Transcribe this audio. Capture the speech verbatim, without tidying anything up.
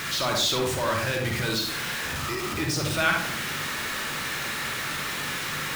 side so far ahead because it, it's a fact.